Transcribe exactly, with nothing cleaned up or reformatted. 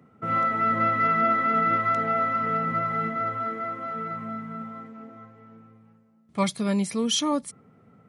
Poštovani slušaoci,